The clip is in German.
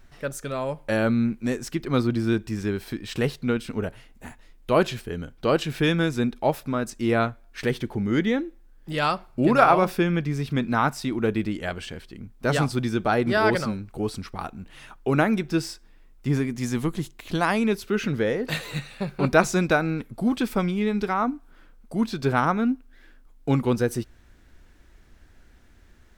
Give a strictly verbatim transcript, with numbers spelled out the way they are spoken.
Ganz genau. Ähm, ne, es gibt immer so diese, diese f- schlechten deutschen, oder na, deutsche Filme. Deutsche Filme sind oftmals eher schlechte Komödien. Ja, Oder genau. aber Filme, die sich mit Nazi oder D D R beschäftigen. Das ja. sind so diese beiden ja, großen, genau. großen Sparten. Und dann gibt es diese, diese wirklich kleine Zwischenwelt. Und das sind dann gute Familiendramen, gute Dramen und grundsätzlich